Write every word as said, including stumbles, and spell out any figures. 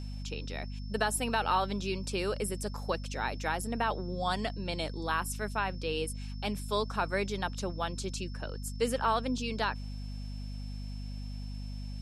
changer. The best thing about Olive and June too is it's a quick dry. Dries in about one minute, lasts for five days, and full coverage in up to one to two coats. Visit olive and june dot com.